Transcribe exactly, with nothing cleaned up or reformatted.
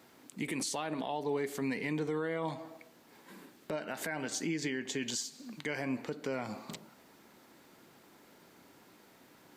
You can slide them all the way from the end of the rail, but I found it's easier to just go ahead and put the